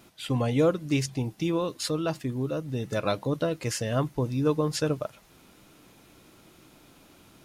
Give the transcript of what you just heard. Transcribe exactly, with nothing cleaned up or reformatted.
Su mayor distintivo son las figuras de terracota que se han podido conservar.